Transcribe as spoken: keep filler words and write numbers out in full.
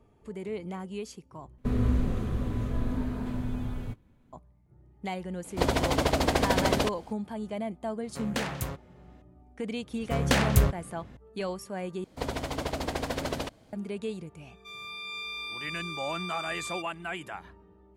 부대를 나귀에 싣고 낡은 옷을 입고 가마르고 곰팡이가 난 떡을 준비하고 그들이 길갈 지방으로 가서 여호수아에게 사람들에게 이르되 우리는 먼 나라에서 왔나이다.